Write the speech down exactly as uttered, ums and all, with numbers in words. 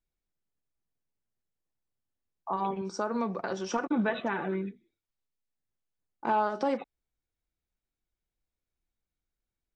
اه شرم ب... شرم بشع قوي. آه طيب.